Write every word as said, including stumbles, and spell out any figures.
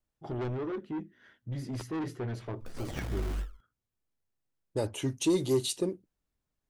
kullanıyorlar ki biz ister istemez haksız çıkıyoruz. Ya Türkçeyi geçtim.